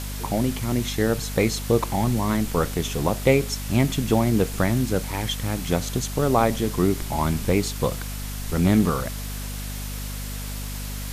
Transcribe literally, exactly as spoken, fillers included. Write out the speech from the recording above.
Colony County Sheriff's Facebook online for official updates and to join the Friends of Hashtag Justice for Elijah group on Facebook. Remember,